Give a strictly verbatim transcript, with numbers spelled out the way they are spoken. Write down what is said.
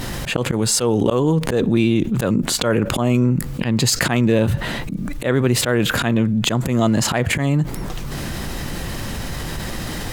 shelter was so low that we them started playing, and just kind of everybody started kind of jumping on this hype train.